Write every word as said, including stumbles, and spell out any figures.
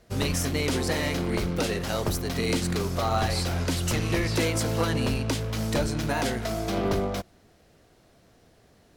Makes the neighbors angry, but it helps the days go by. Tinder dates are plenty, doesn't matter who.